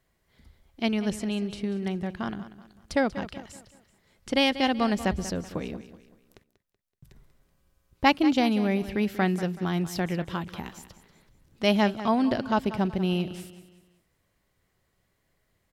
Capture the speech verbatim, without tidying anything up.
And you're listening to Ninth Arcana, Tarot Podcast. Today I've got a bonus episode for you. Back in January, three friends of mine started a podcast. They have owned a coffee company